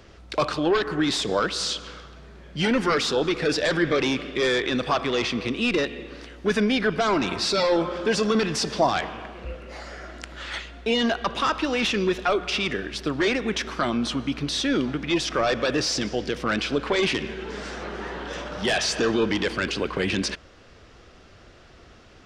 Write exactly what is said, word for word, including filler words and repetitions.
A caloric resource, universal because everybody in the population can eat it, with a meager bounty, so there's a limited supply. In a population without cheaters, the rate at which crumbs would be consumed would be described by this simple differential equation. Yes, there will be differential equations.